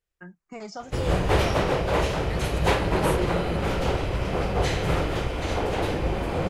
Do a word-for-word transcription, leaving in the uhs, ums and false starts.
可以说是